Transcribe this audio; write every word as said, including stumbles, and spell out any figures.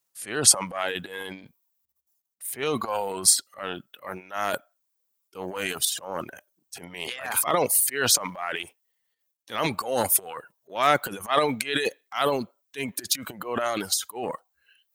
fear somebody, then field goals are are not the way of showing that to me. Yeah. Like if I don't fear somebody, then I'm going for it. Why? Because if I don't get it, I don't think that you can go down and score.